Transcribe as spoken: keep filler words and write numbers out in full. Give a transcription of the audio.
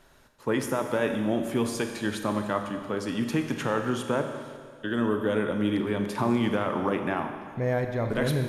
Place that bet. You won't feel sick to your stomach after you place it. You take the Chargers bet, you're going to regret it immediately. I'm telling you that right now. May I jump in?